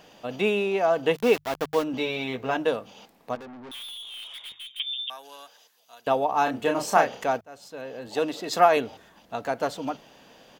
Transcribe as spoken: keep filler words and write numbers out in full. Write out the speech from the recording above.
Uh, di uh, The Hague ataupun di Belanda pada minggu bahawa uh, dakwaan genosid ke atas uh, Zionis Israel uh, ke atas umat